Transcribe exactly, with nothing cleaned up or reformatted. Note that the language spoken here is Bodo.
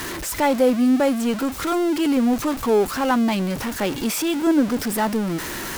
स्काइडाइभिं बायदि गोख्रों गेलेमुफोरखौ खालामनायनो थाखाय एसे गोनो गोथो जादों।